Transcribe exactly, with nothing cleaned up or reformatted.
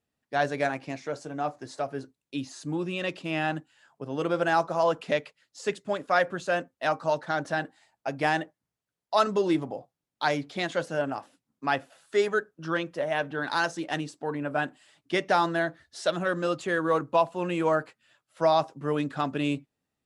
Guys, again, I can't stress it enough. This stuff is a smoothie in a can with a little bit of an alcoholic kick, six point five percent alcohol content. Again, unbelievable. I can't stress that enough. My favorite drink to have during, honestly, any sporting event. Get down there, seven hundred Military Road, Buffalo, New York, Froth Brewing Company.